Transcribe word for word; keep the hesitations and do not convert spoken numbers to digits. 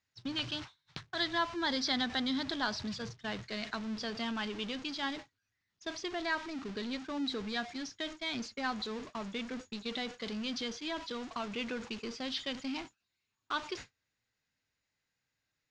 इसमें देखें। और अगर आप हमारे चैनल पर न्यू हैं तो लास्ट में सब्सक्राइब करें। अब हम चलते हैं हमारी वीडियो की जानिब। सबसे पहले आपने गूगल या क्रोम जो भी आप यूज़ करते हैं इस पर आप जॉब अपडेट डॉट पी के टाइप करेंगे। जैसे ही आप जॉब अपडेट डॉट पी के सर्च करते हैं आपके